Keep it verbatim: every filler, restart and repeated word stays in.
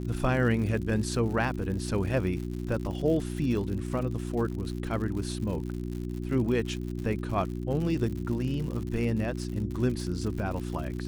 The firing had been so rapid and so heavy that the whole field in front of the fort was covered with smoke, through which they caught only the gleam of bayonets and glimpses of battle flags.